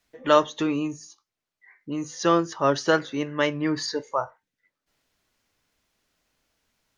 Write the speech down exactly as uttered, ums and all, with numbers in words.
loves to ins- ensconce herself in my new sofa.